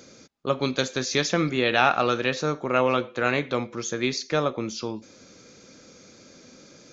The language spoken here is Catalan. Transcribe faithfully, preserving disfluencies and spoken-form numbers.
La contestació s'enviarà a l'adreça de correu electrònic d'on procedisca la consulta.